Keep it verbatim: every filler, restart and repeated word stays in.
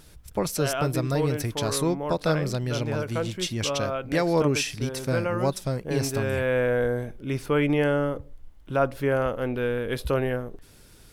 W Polsce spędzam najwięcej czasu, potem zamierzam odwiedzić jeszcze Białoruś, Litwę, Łotwę i Estonię. Lithuania, Latvia and Estonia.